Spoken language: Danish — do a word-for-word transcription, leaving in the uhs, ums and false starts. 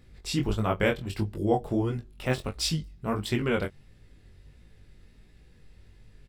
ti procent rabat, hvis du bruger koden Kasper ti, når du tilmelder dig.